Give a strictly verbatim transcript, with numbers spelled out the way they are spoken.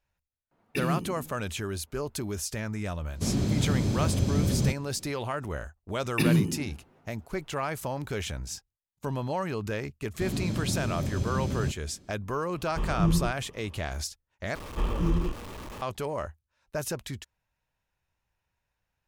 Their outdoor furniture is built to withstand the elements, featuring rust-proof stainless steel hardware, weather-ready teak, and quick-dry foam cushions. For Memorial Day, get fifteen percent off your Burrow purchase at burrow.com slash ACAST. And outdoor. That's up to